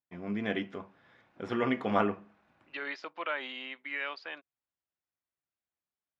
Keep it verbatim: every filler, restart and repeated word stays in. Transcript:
un dinerito. Eso es lo único malo. Yo he visto por ahí videos en